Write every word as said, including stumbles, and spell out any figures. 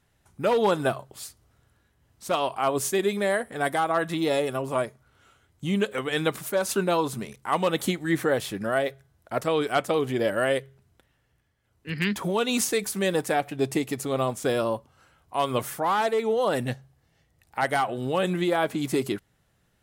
No one knows. So I was sitting there and I got R G A and I was like, you know, and the professor knows me. I'm going to keep refreshing, right? I told I told you that, right? Mm-hmm. twenty-six minutes after the tickets went on sale on the Friday one, I got one V I P ticket.